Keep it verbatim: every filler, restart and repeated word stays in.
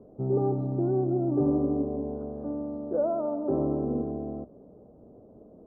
much too strong.